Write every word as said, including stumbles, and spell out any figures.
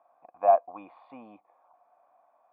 that we see